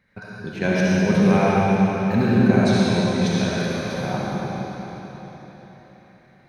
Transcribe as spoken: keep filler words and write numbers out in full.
Het juiste woord raden en de locatie van de misdrijf achterhalen.